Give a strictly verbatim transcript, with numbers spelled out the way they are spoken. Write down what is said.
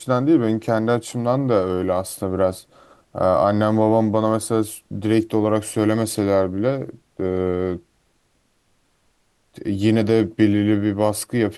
açıdan değil, benim kendi açımdan da öyle aslında biraz. Ee, annem babam bana mesela direkt olarak söylemeseler bile e, yine de belirli bir baskı yapıyor.